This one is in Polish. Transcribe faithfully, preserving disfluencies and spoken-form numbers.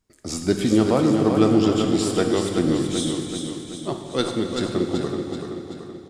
Zdefiniowanie problemu rzeczywistego w tym miejscu. No, powiedzmy, gdzie ten kubek.